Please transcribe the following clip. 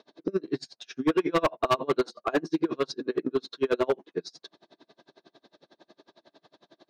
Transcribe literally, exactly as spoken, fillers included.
Ist schwieriger, aber das Einzige, was in der Industrie erlaubt ist.